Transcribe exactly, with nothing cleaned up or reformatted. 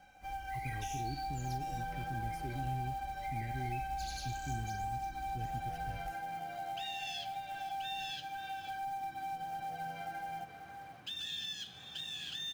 aber auch Rotweine wie Cabernet Sauvignon, Merlot und Pinot Noir werden verstärkt.